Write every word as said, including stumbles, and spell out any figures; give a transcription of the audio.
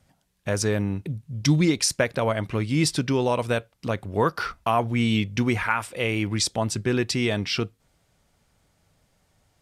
As in, do we expect our employees to do a lot of that like work? Are we, do we have a responsibility and should